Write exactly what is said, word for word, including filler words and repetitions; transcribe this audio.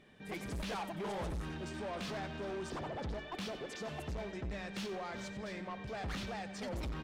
Take the stop yours. As far as rap goes, it's only natural I explain my plat plateau.